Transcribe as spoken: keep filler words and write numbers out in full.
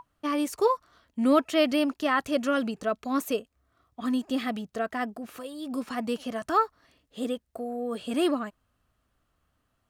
प्यारिसको Notre Dame क्याथेड्रलभित्र पसेँ अनि त्यहाँ भित्रका गुफै गुफा देखेर त हेरेको हेऱ्यै भएँ।